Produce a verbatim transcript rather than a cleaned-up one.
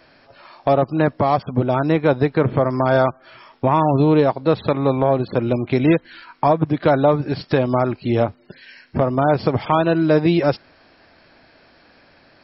और अपने पास बुलाने का जिक्र फरमाया, वहाँ हुजूर अक़दस सल्लल्लाहु अलैहि वसल्लम के लिए अब्द का लफ्ज़ इस्तेमाल किया। फरमाया सुब्हानल्लज़ी